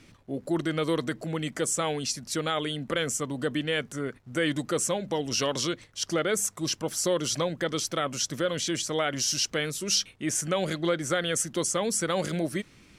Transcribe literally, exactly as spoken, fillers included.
O coordenador de Comunicação Institucional e Imprensa do Gabinete da Educação, Paulo Jorge, esclarece que os professores não cadastrados tiveram seus salários suspensos e, se não regularizarem a situação, serão removidos.